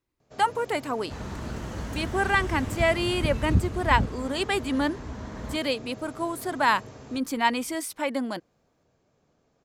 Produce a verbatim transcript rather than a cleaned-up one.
एकदम फोथायथावै! बेफोर रांखान्थियारि रेबगान्थिफोरा ओरैबायदिमोन, जेरै बेफोरखौ सोरबा मिन्थिनानैसो सिफायदोंमोन!